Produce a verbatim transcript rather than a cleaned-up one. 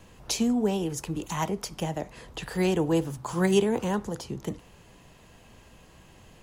Two waves can be added together to create a wave of greater amplitude than